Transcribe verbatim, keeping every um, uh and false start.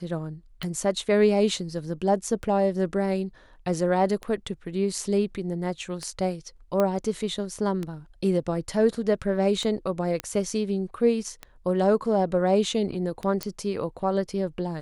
on, and such variations of the blood supply of the brain as are adequate to produce sleep in the natural state, or artificial slumber, either by total deprivation or by excessive increase or local aberration in the quantity or quality of blood.